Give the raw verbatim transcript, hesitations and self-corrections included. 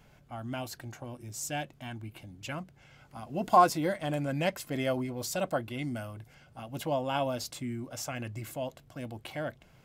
our mouse control is set and we can jump. Uh, we'll pause here, and in the next video we will set up our game mode, uh, which will allow us to assign a default playable character.